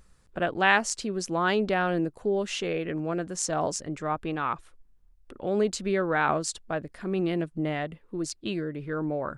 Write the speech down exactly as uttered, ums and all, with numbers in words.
But at last he was lying down in the cool shade in one of the cells and dropping off, but only to be aroused by the coming in of Ned, who was eager to hear more.